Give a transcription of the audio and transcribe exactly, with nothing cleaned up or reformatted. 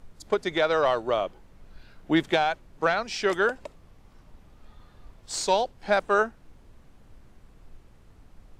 Let's put together our rub. We've got brown sugar, salt, pepper,